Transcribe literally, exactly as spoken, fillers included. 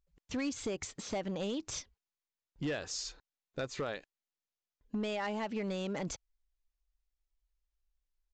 three six seven eight? Yes, that's right. May I have your name and